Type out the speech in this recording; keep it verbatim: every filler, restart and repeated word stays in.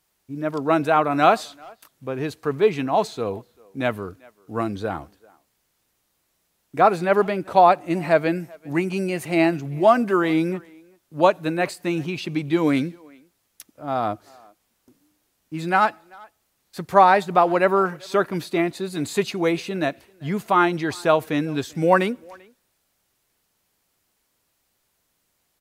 He never runs out on us, but His provision also never runs out. God has never been caught in heaven, wringing His hands, wondering what the next thing He should be doing. Uh, he's not surprised about whatever circumstances and situation that you find yourself in this morning.